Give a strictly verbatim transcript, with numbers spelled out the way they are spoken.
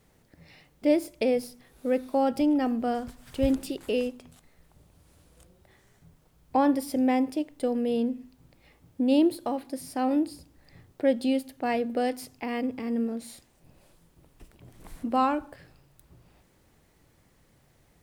This is recording number twenty-eight on the semantic domain, names of the sounds produced by birds and animals. Bark,